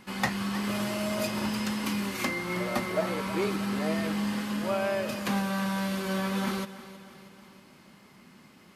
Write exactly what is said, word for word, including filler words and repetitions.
Beat, man. What?